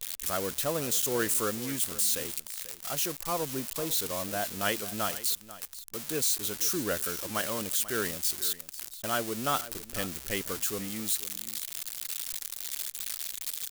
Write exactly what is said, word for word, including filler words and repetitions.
If I were telling a story for amusement's sake, I should probably place it on that night of nights, but this is a true record of my own experiences, and I would not put pen to paper to amuse